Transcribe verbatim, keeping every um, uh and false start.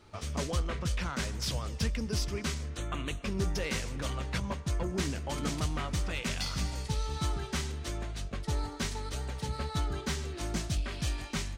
I'm one of a kind, so I'm taking the street, I'm making the day, I'm gonna come up a winner on the mama affair.